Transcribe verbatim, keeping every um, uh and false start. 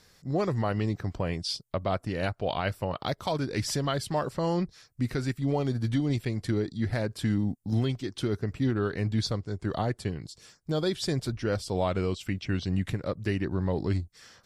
One of my many complaints about the Apple iPhone, I called it a semi-smartphone because if you wanted to do anything to it, you had to link it to a computer and do something through iTunes. Now, they've since addressed a lot of those features and you can update it remotely